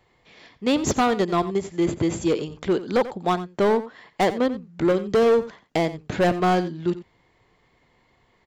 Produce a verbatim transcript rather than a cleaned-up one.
Names found in the nominees' list this year include Loke Wan Tho, Edmund Blundell, and Prema